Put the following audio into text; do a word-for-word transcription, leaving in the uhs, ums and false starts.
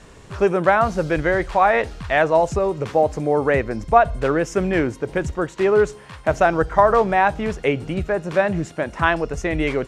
Cleveland Browns have been very quiet, as also the Baltimore Ravens. But there is some news. The Pittsburgh Steelers have signed Ricardo Matthews, a defensive end who spent time with the San Diego